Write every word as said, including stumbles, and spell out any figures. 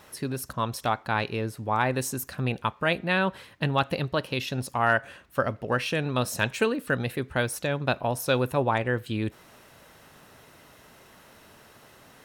who this Comstock guy is, why this is coming up right now, and what the implications are for abortion, most centrally for mifepristone, but also with a wider view.